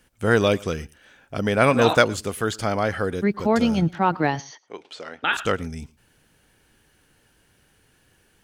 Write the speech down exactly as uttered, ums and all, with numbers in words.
Very likely. I mean, I don't know if that was the first time I heard it. Recording but, uh, in progress. Oh, sorry. Ah. Starting the